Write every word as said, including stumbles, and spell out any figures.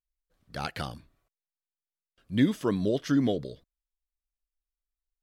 dot com. New from Moultrie Mobile.